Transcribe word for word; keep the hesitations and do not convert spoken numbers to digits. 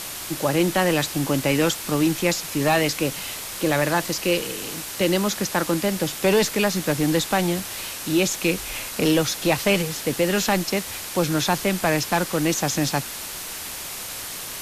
cuarenta de las cincuenta y dos provincias y ciudades, que, que la verdad es que tenemos que estar contentos, pero es que la situación de España y es que los quehaceres de Pedro Sánchez pues nos hacen para estar con esa sensación.